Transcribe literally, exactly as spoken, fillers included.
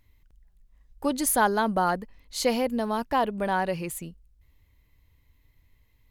ਕੁੱਝ ਸਾਲਾਂ ਬਾਅਦ ਸ਼ਹਿਰ ਨਵਾਂ ਘਰ ਬਣਾ ਰਹੇ ਸੀ.